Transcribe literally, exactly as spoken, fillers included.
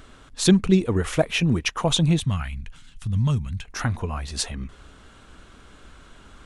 simply a reflection which, crossing his mind, for the moment tranquilizes him.